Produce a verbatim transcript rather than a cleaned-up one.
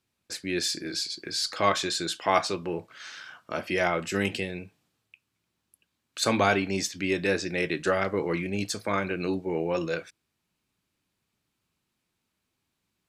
Let's be as, as, as cautious as possible. Uh, if you're out drinking, somebody needs to be a designated driver, or you need to find an Uber or a Lyft.